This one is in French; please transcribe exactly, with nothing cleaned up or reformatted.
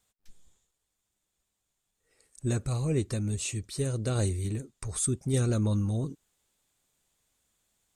La parole est à Monsieur Pierre Dharréville, pour soutenir l'amendement.